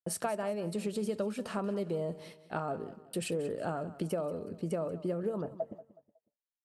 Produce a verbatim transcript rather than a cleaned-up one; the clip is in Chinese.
skydiving， 就是这些都是他们那边啊、呃，就是啊、呃、比较比较比较热门的。